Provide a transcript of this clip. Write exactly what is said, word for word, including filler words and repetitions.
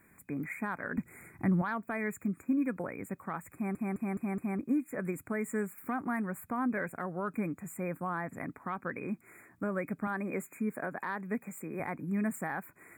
being shattered, and wildfires continue to blaze across Can Can Can Can Can. Each of these places, frontline responders are working to save lives and property. Lily Caprani is chief of advocacy at UNICEF.